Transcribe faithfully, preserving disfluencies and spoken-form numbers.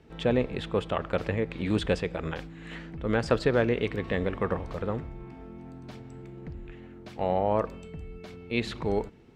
चलें इसको स्टार्ट करते हैं कि यूज़ कैसे करना है। तो मैं सबसे पहले एक रेक्टेंगल को ड्रॉ करता हूँ और इसको